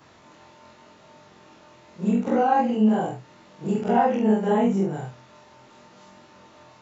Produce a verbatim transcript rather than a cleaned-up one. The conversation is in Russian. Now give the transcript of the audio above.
неправильно неправильно найдено